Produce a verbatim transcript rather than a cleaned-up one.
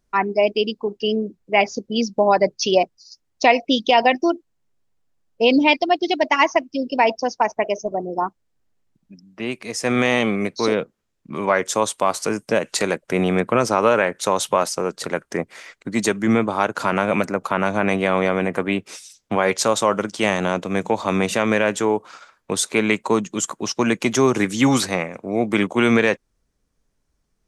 मान गए, तेरी कुकिंग रेसिपीज बहुत अच्छी है। चल ठीक है, अगर तू इन है तो मैं तुझे बता सकती हूँ कि व्हाइट सॉस पास्ता कैसे बनेगा। देख, ऐसे में मेरे को सो व्हाइट सॉस पास्ता जितने अच्छे लगते नहीं, मेरे को ना ज्यादा रेड सॉस पास्ता अच्छे लगते हैं। क्योंकि जब भी मैं बाहर खाना का मतलब खाना खाने गया हूँ या मैंने कभी व्हाइट सॉस ऑर्डर किया है ना, तो मेरे को हमेशा मेरा जो उसके लिए को उस, उसको लेके जो रिव्यूज हैं वो बिल्कुल भी मेरे